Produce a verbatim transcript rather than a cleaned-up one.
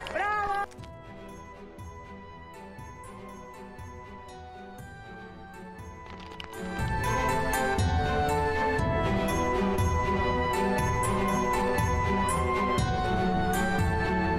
¡Bravo!